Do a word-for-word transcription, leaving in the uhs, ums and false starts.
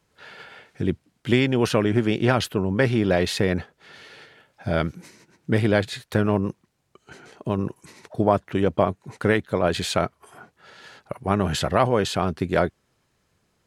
Eli Plinius oli hyvin ihastunut Mehiläiseen. Mehiläisten on, on kuvattu jopa kreikkalaisissa vanhoissa rahoissa antiikin